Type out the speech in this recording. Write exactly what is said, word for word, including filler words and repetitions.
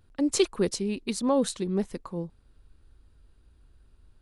Antiquity is mostly mythical.